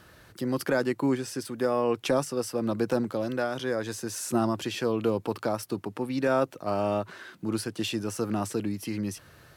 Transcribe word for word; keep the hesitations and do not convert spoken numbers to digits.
Tím moc krát děkuju, že jsi udělal čas ve svém nabitém kalendáři a že jsi s náma přišel do podcastu popovídat a budu se těšit zase v následujících měsících.